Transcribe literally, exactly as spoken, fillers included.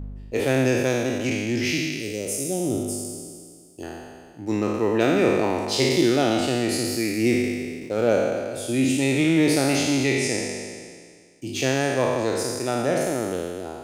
Efendi efendi gibi yürüyüş edersiniz, anlarız. Yani bunda problem yok ama çekil lan içemiyorsun suyu deyip öyle suyu içmeyi bilmiyorsan içmeyeceksin. İçene bakacaksın falan dersen öyle.